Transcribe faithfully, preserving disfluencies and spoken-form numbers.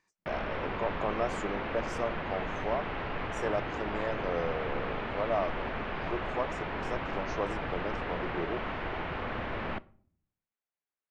Bah, qu'on qu'on a sur une personne qu'on voit, c'est la première. Euh, voilà, donc je crois que c'est pour ça qu'ils ont choisi de me mettre dans les bureaux.